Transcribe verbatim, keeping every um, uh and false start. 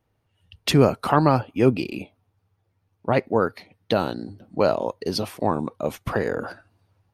To a karma yogi, right work done well is a form of prayer.